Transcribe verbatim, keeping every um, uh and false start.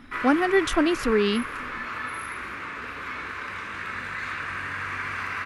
one hundred twenty-three,